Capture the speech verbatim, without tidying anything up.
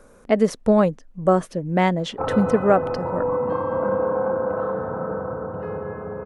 At this point, Buster managed to interrupt her.